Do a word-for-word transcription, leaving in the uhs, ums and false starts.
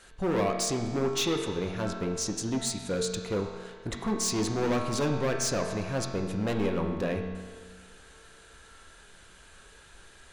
Poor Art seemed more cheerful than he has been since Lucy first took ill, and Quincy is more like his own bright self than he has been for many a long day.